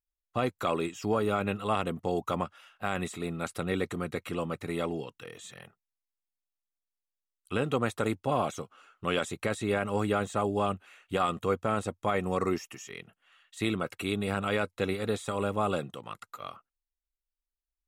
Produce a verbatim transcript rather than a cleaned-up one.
Paikka oli suojainen Lahdenpoukama Äänislinnasta neljäkymmentä kilometriä luoteeseen. Lentomestari Paaso nojasi käsiään ohjainsauvaan ja antoi päänsä painua rystysiin. Silmät kiinni hän ajatteli edessä olevaa lentomatkaa.